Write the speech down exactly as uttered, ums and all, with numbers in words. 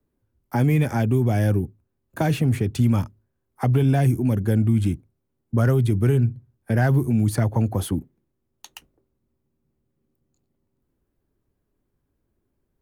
Aminu Ado Bayero, Kashim Shettima, Abdullahi Umar Ganduje, Barau Jibrin, Rabi'u Musa Kwankwaso.